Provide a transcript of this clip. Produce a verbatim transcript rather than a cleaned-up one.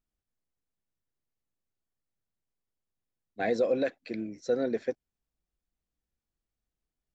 انا عايز اقول لك السنه اللي فاتت